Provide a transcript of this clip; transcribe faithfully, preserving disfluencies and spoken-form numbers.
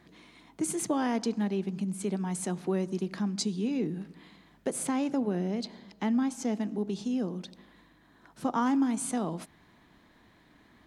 This is why I did not even consider myself worthy to come to you. But say the word, and my servant will be healed. For I myself